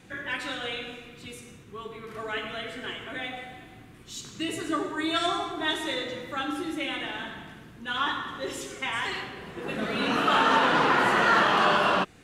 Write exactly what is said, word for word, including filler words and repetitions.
Actually, she will be arriving later tonight, okay? This is a real message from Susanna, not this hat with the green